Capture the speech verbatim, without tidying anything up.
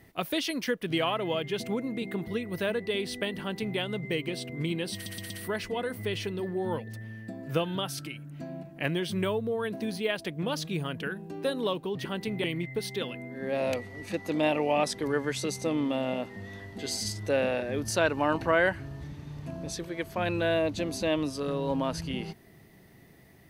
A fishing trip to the Ottawa just wouldn't be complete without a day spent hunting down the biggest, meanest freshwater fish in the world, the muskie. And there's no more enthusiastic muskie hunter than local hunting Jamie Pastilli. We're uh, we fit the Madawaska River system uh, just uh, outside of Arnprior. Let's see if we can find uh, Jim Salmon's uh, little muskie.